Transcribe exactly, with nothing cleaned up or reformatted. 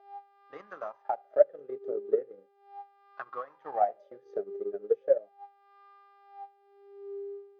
Lindelof had frequently to oblivion. I'm going to write you something on the show.